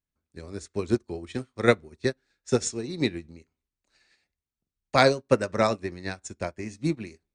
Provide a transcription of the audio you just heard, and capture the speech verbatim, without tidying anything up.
И он использует коучинг в работе со своими людьми. Павел подобрал для меня цитаты из Библии.